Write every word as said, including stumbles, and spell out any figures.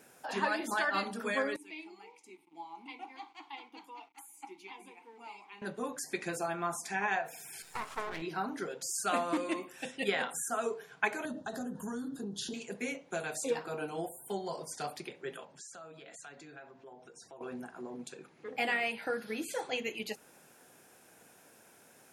Do you How like you my underwear as a collective one? And, your, and the books. Did you? As a well, and the books, because I must have three hundred. So yeah. So I got to I got to group and cheat a bit, but I've still yeah. got an awful lot of stuff to get rid of. So yes, I do have a blog that's following that along too. And I heard recently that you just